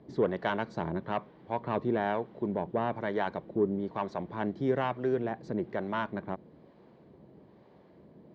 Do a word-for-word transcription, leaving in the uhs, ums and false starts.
ส่วนในการรักษานะครับเพราะคราวที่แล้วคุณบอกว่าภรรยากับคุณมีความสัมพันธ์ที่ราบรื่นและสนิทกันมากนะครับ